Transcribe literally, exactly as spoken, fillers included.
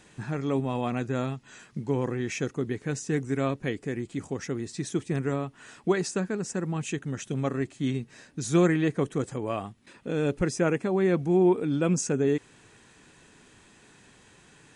هەر لەو ماوانەدا گۆڕی شەرکۆبیەکە سێکدرا پەیکەرێکی خۆشەویستی سووتێنرا و ئێستاکە لەسەر ماچێک مشتومڕێکی زۆری لێکەوتووەتەوە. پرسیارەکە وەیە بوو لەم سەدەیە